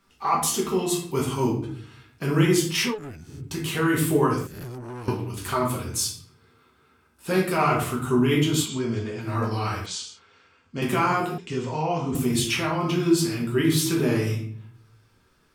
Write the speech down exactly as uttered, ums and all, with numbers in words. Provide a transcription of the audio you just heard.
obstacles with hope, and raise children to carry forth the world with confidence. Thank God for courageous women in our lives. May God give all who face challenges and griefs today